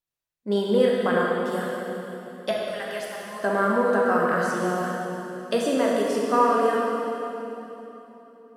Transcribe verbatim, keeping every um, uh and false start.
Niin nirkmanakkia. En kyllä kestä muutamaa muutakaan asiaa. Esimerkiksi kaalia.